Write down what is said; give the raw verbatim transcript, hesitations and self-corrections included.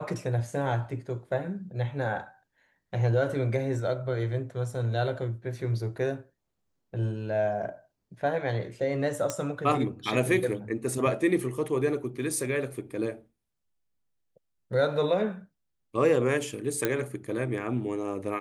ماركت لنفسنا على التيك توك، فاهم ان احنا احنا دلوقتي بنجهز اكبر ايفنت مثلا له علاقه بالبرفيومز وكده. ال- فاهم يعني تلاقي الناس اصلا ممكن تيجي فاهمك. على عشان فكره تجيبها. انت سبقتني في الخطوه دي، انا كنت لسه جاي لك في الكلام. بجد والله. اه يا باشا، لسه جاي لك في الكلام يا عم، وانا ده